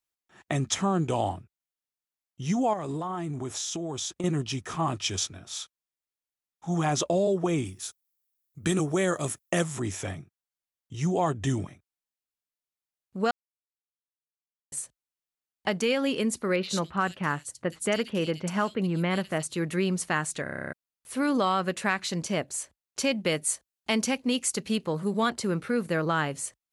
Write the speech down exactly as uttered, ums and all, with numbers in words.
and turned on. You are aligned with Source Energy Consciousness, who has always been aware of everything you are doing. Well, a daily inspirational podcast that's dedicated to helping you manifest your dreams faster through law of attraction tips, tidbits, and techniques to people who want to improve their lives.